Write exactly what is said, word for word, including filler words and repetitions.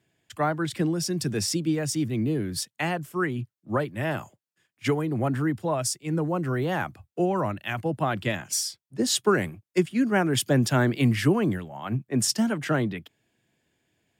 Subscribers can listen to the C B S Evening News ad-free right now. Join Wondery Plus in the Wondery app or on Apple Podcasts. This spring, if you'd rather spend time enjoying your lawn instead of trying to